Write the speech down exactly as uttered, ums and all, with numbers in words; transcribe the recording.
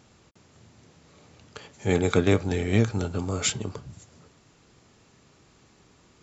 великолепный век на домашнем